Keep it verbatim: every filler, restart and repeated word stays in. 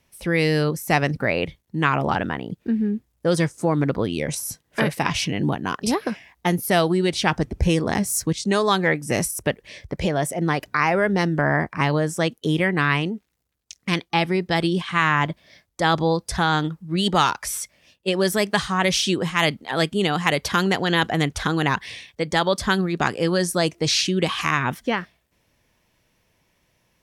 through seventh grade, not a lot of money. Mm-hmm. Those are formidable years for right. fashion and whatnot. Yeah. And so we would shop at the Payless, which no longer exists, but the Payless. And like, I remember I was like eight or nine and everybody had double tongue Reeboks. It was like the hottest shoe. It had a, like, you know, had a tongue that went up and then tongue went out. The double tongue Reebok. It was like the shoe to have. Yeah.